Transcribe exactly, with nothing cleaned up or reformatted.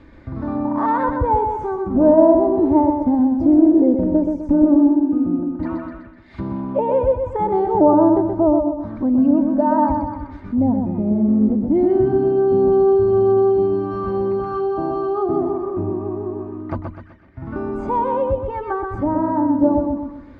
I baked some bread and had time to lick the spoon. Isn't it wonderful when you've got nothing to do?